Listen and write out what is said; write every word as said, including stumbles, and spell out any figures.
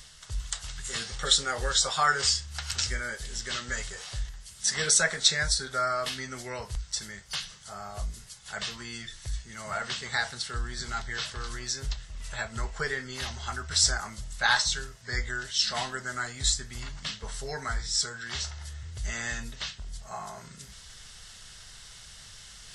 the person that works the hardest is gonna is gonna make it. To get a second chance would uh, mean the world to me. Um, I believe, you know, everything happens for a reason. I'm here for a reason. I have no quit in me. I'm one hundred percent. I'm faster, bigger, stronger than I used to be before my surgeries. And um,